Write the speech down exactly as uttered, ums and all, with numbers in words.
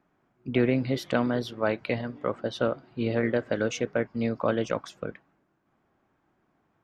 During his term as Wykeham Professor, he held a fellowship at New College, Oxford.